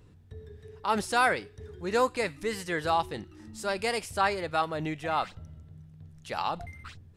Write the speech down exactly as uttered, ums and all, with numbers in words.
I'm sorry, we don't get visitors often, so I get excited about my new job. Job?